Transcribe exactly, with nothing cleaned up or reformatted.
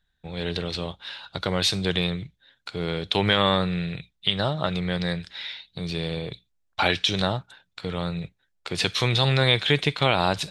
뭐 예를 들어서 아까 말씀드린 그 도면이나 아니면은 이제 발주나 그런 그 제품 성능의 크리티컬